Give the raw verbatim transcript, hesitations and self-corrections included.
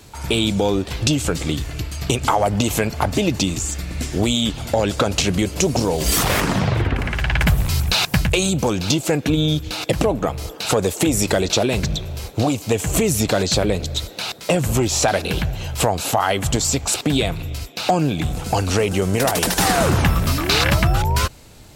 able differently in our different abilities. We all contribute to grow. Able Differently, a program for the physically challenged with the physically challenged, every Saturday from five to six p.m. only on Radio Miraya.